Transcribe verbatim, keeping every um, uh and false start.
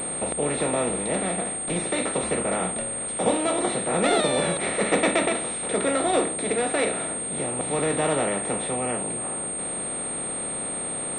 オーディション番組ね、はいはい、リスペクトしてるからこんなことしちゃダメだと思うよ曲の方聞いてくださいよ。いやもうこれダラダラやってもしょうがないもんな。